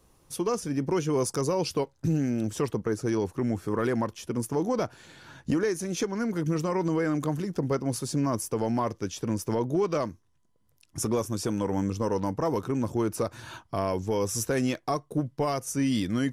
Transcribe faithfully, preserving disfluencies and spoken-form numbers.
Суда, среди прочего, сказал, что все, что происходило в Крыму в феврале-марте две тысячи четырнадцатого года, является ничем иным, как международным военным конфликтом, поэтому с восемнадцатого марта две тысячи четырнадцатого года, согласно всем нормам международного права, Крым находится а, в состоянии оккупации. Ну и